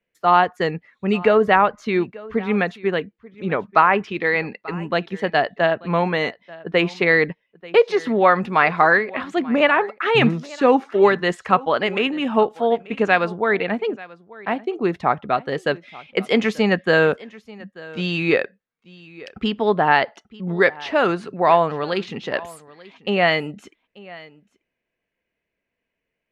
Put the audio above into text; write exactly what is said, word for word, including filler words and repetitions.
thoughts. And when he goes out to pretty much be like, you know, bye Teeter, and, and like you said, that that moment that they shared, it just warmed my heart. I was like, man, I'm I am mm-hmm. so for this couple, and it made me hopeful because I was worried. And I think I think we've talked about this. Of it's interesting that the the the people that Rip chose were all in relationships, and and